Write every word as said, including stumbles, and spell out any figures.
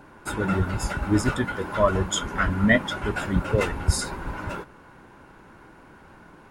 Fitzwilliams visited the college and met the three poets.